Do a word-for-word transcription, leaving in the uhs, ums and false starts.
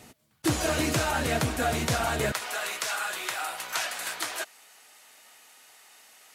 Tutta l'Italia, tutta l'Italia, tutta l'Italia.